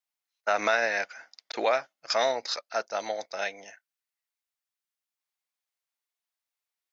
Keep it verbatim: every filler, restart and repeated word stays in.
Ta mère, toi, rentre à ta montagne.